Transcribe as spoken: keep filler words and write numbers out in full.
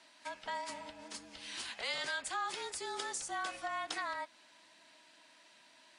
And I'm talking to myself at night.